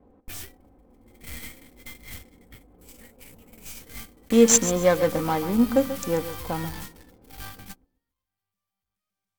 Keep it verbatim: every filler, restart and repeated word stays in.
Песня ягоды малинка текстом.